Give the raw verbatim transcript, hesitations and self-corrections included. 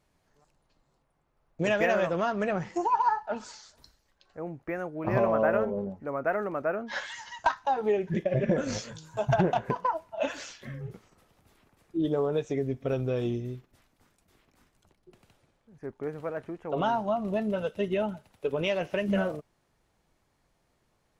Mira, mira, me tomás, mírame. Es un piano culiado, oh. Lo mataron, lo mataron, lo mataron. Mira el piano. Y lo bueno es que disparando ahí. Si el culiado se fue a la chucha, Tomás, weón, ven donde estoy yo. Te ponía acá al frente, no.